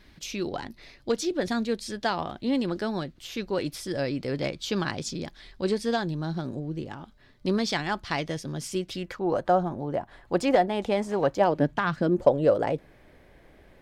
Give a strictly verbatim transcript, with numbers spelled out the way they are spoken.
去玩，我基本上就知道，因为你们跟我去过一次而已，对不对？去马来西亚，我就知道你们很无聊，你们想要排的什么 City Tour 都很无聊。我记得那天是我叫我的大亨朋友来